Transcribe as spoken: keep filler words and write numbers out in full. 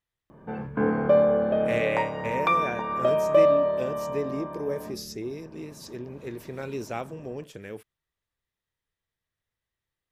É, é, antes dele, antes dele ir pro U F C, ele, ele, ele finalizava um monte, né?